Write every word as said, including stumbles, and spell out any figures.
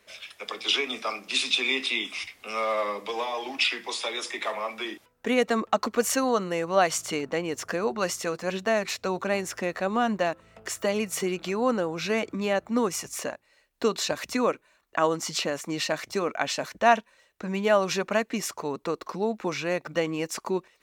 на протяжении там, десятилетий э, была лучшей постсоветской командой. При этом оккупационные власти Донецкой области утверждают, что украинская команда к столице региона уже не относится. Тот «Шахтер», а он сейчас не «Шахтер», а «Шахтар», поменял уже прописку. Тот клуб уже к Донецку